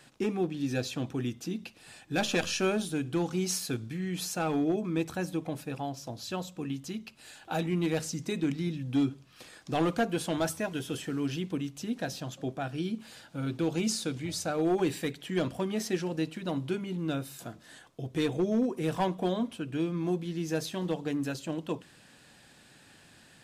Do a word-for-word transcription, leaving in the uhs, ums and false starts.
et mobilisation politique, la chercheuse Doris Bussao, maîtresse de conférences en sciences politiques à l'Université de Lille deux. Dans le cadre de son master de sociologie politique à Sciences Po Paris, euh, Doris Bussao effectue un premier séjour d'études en deux mille neuf au Pérou et rend compte de mobilisation d'organisations autochtones.